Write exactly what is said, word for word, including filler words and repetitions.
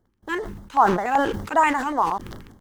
งั้นถอนไปก็ได้นะคะหมอ